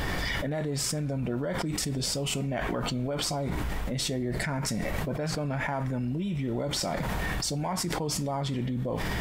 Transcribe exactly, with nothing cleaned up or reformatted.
and that is send them directly to the social networking website and share your content. But that's going to have them leave your website. So Mossy Post allows you to do both.